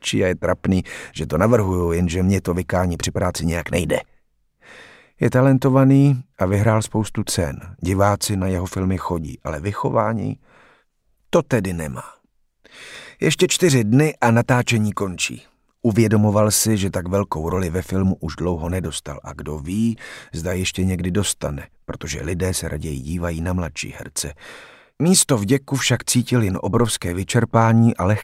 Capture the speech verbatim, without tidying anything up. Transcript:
či a je trapný, že to navrhuju, jenže mě to vykání při práci nějak nejde. Je talentovaný a vyhrál spoustu cen. Diváci na jeho filmy chodí, ale vychování to tedy nemá. Ještě čtyři dny a natáčení končí. Uvědomoval si, že tak velkou roli ve filmu už dlouho nedostal a kdo ví, zda ještě někdy dostane, protože lidé se raději dívají na mladší herce. Místo vděku však cítil jen obrovské vyčerpání a lehké